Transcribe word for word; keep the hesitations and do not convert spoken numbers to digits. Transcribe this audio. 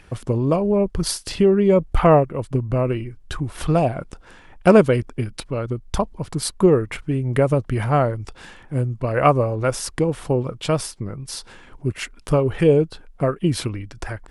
of the lower posterior part of the body too flat, elevate it by the top of the skirt being gathered behind, and by other less skillful adjustments, which, though hid, are easily detected.